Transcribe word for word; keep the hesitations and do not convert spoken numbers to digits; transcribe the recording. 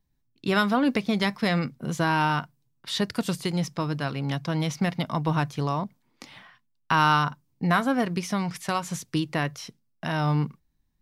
Ja vám veľmi pekne ďakujem za všetko, čo ste dnes povedali. Mňa to nesmierne obohatilo. A na záver by som chcela sa spýtať, um,